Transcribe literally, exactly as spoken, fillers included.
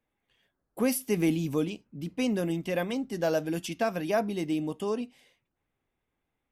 Queste velivoli dipendono interamente dalla velocità variabile dei motori